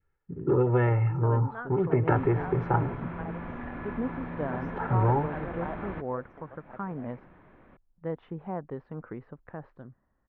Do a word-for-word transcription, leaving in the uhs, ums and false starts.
Dove vai? Oh, who's the that is pesan? If Missus Dunn thought it was a just reward for her kindness that she had this increase of custom.